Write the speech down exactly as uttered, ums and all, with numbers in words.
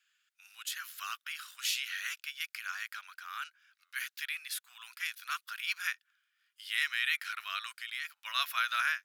مجھے واقعی خوشی ہے کہ یہ کرائے کا مکان بہترین اسکولوں کے اتنا قریب ہے۔ یہ میرے گھر والوں کے لیے ایک بڑا فائدہ ہے۔